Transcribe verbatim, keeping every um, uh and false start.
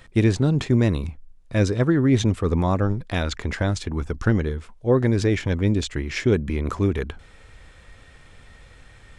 It is none too many, as every reason for the modern, as contrasted with the primitive, organization of industry should be included.